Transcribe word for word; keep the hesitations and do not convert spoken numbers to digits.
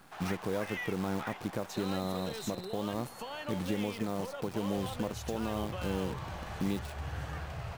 że kojarzę, które mają aplikację na smartfona, gdzie można z poziomu smartfona y, mieć